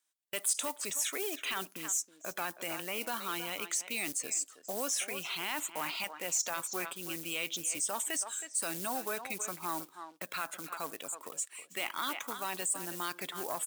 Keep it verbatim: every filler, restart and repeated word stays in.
Let's talk with three accountants about their labour hire experiences. All three have or had their staff working in the agency's office, so no working from home, apart from COVID, of course. There are providers in the market who offer